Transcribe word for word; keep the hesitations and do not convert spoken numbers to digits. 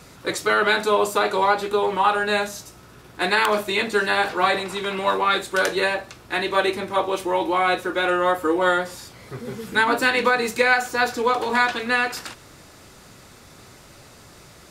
experimental, psychological, modernist. And now with the internet, writing's even more widespread yet. Anybody can publish worldwide, for better or for worse. Now it's anybody's guess as to what will happen next.